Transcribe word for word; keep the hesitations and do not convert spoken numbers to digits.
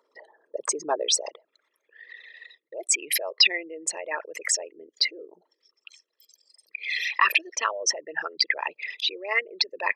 Betsy's mother said. Betsy felt turned inside out with excitement, too. After the towels had been hung to dry, she ran into the back